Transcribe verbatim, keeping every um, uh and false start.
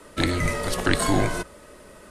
Dude, that's pretty cool.